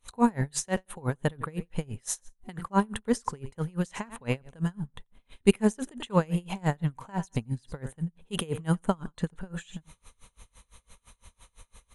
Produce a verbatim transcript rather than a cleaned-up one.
Squire set forth at a great pace, and climbed briskly till he was halfway up the mount. Because of the joy he had in clasping his burthen, he gave no thought to the potion.